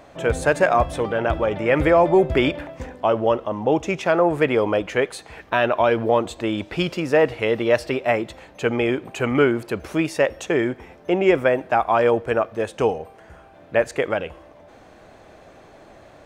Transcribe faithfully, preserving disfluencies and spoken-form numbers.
To set it up so then that way the M V R will beep, I want a multi-channel video matrix, and I want the P T Z here, the S D eight, to move, to move to preset two in the event that I open up this door. Let's get ready.